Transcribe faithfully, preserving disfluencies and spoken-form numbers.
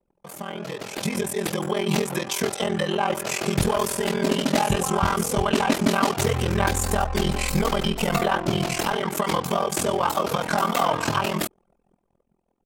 Find it. Jesus is the way, he's the truth and the life. He dwells in me, that is why I'm so alive now. Take it, not stop me, nobody can block me. I am from above, so I overcome all. I am